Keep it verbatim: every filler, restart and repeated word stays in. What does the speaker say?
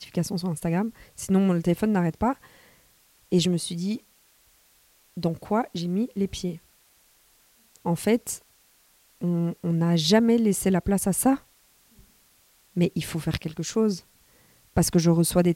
notifications sur Instagram. Sinon, le téléphone n'arrête pas. Et je me suis dit, dans quoi j'ai mis les pieds ? En fait, on n'a jamais laissé la place à ça. Mais il faut faire quelque chose. Parce que je reçois des